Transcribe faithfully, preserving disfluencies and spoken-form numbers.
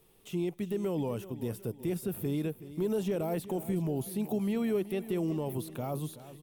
Boletim epidemiológico desta terça-feira, Minas Gerais confirmou cinco mil e oitenta e um novos casos